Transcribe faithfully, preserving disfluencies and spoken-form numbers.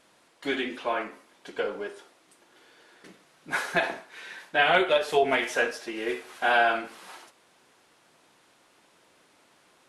good incline to go with. Now I hope that's all made sense to you. Um,